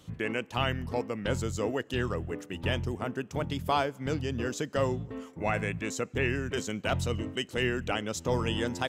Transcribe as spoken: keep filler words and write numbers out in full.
In a time called the Mesozoic era, which began two hundred twenty-five million years ago. Why they disappeared isn't absolutely clear. Dinosaurians